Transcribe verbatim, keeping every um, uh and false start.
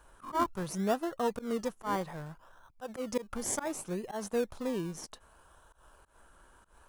Croppers never openly defied her, but they did precisely as they pleased.